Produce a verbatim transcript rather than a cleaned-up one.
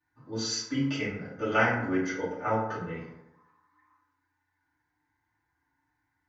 was speaking the language of alchemy.